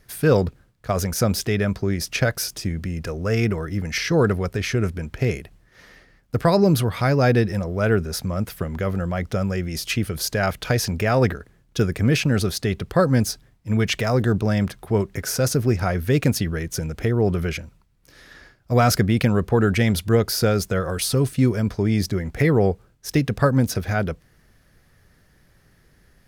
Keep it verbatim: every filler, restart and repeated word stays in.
filled, causing some state employees' checks to be delayed or even short of what they should have been paid. The problems were highlighted in a letter this month from Governor Mike Dunleavy's Chief of Staff Tyson Gallagher to the commissioners of state departments, in which Gallagher blamed, quote, excessively high vacancy rates in the payroll division. Alaska Beacon reporter James Brooks says there are so few employees doing payroll, state departments have had to